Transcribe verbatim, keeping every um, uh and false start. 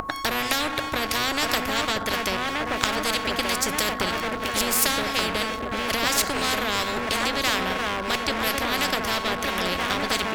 റണൌട്ട് പ്രധാന കഥാപാത്രത്തെ അവതരിപ്പിക്കുന്ന ചിത്രത്തിൽ ലിസ ഹെയ്ഡൻ, രാജ്കുമാർ റാവു എന്നിവരാണ് മറ്റ് പ്രധാന കഥാപാത്രങ്ങളെ അവതരിപ്പിക്കുന്നത്.